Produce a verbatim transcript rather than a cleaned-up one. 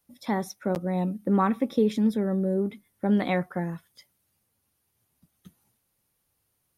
test program, the modifications were removed from the aircraft.